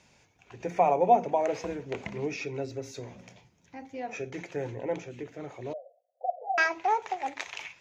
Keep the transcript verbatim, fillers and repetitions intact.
بتف على بابا. طب اعمل سلك من وش الناس بس. هات يلا. مش هديك تاني، انا مش هديك تاني خلاص.